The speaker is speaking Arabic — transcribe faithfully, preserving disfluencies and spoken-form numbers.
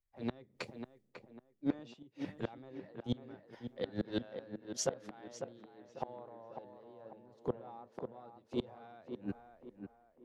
هناك هناك هناك ماشي. الأعمال القديمة، ال- السقف عالي، الحارة اللي هي الناس كلها عارفة بعض فيها،